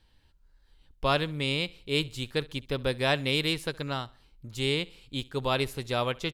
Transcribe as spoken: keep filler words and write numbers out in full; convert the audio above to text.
पर में एह् जिकर कीते बगैर नेईं रेही सकनां जे इक बारी सजावट च